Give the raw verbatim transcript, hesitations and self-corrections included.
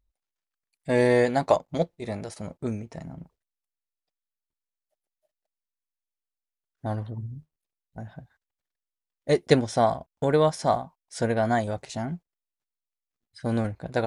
えー、なんか持ってるんだ、その運みたいなの。なるほどね。はいはい。え、でもさ、俺はさ、それがないわけじゃん。その能力が。だ